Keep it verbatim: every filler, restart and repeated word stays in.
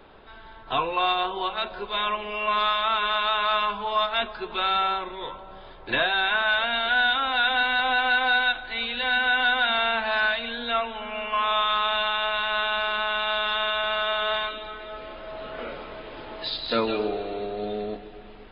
الله أكبر الله أكبر لا إله إلا الله. استووا